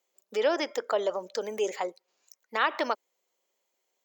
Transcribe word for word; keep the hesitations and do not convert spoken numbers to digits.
விரோதித்துக் கொள்ளவும் துணிந்தீர்கள். நாட்டு மக்